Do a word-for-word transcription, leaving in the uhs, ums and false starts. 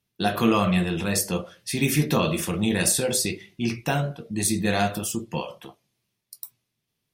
La colonia, del resto, si rifiutò di fornire a Cersei il tanto desiderato supporto.